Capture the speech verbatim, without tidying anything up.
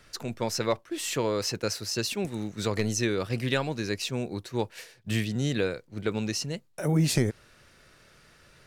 Est-ce qu'on peut en savoir plus sur euh, cette association ? Vous, vous organisez euh, régulièrement des actions autour du vinyle ou de la bande dessinée ? Oui, c'est...